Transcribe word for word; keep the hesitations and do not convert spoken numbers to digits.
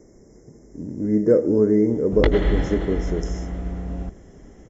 without worrying about the consequences.